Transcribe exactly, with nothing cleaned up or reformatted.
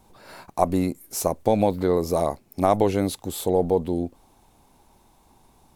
aby sa pomodlil za náboženskú slobodu